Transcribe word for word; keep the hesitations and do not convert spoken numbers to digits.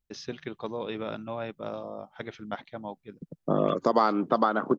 السلك القضائي بقى، ان هو يبقى حاجه في المحكمه وكده. آه طبعا طبعا اخد